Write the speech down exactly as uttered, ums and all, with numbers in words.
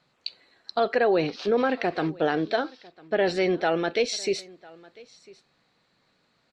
El creuer no marcat en planta presenta el mateix sistema de carreus.